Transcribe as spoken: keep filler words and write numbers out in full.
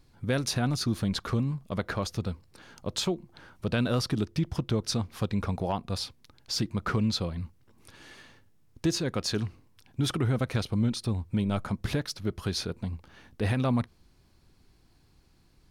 Hvad er alternativet for ens kunde, og hvad koster det? Og to, hvordan adskiller dit produkter fra dine konkurrenters, set med kundens øjne? Det til at gå til. Nu skal du høre, hvad Kasper Mønsted mener er komplekst ved prissætning. Det handler om at